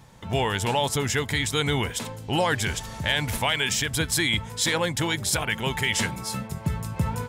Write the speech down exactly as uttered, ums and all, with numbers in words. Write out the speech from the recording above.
The tours will also showcase the newest, largest, and finest ships at sea sailing to exotic locations.